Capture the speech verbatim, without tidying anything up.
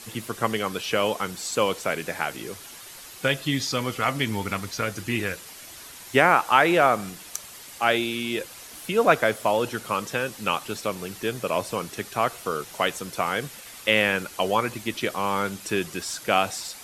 Thank you for coming on the show. I'm so excited to have you. Thank you so much for having me, Morgan. I'm excited to be here. Yeah, I um, I feel like I've followed your content, not just on LinkedIn, but also on TikTok for quite some time. And I wanted to get you on to discuss